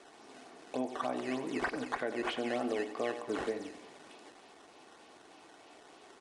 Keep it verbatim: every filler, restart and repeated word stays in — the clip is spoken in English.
Okayu is a traditional local cuisine.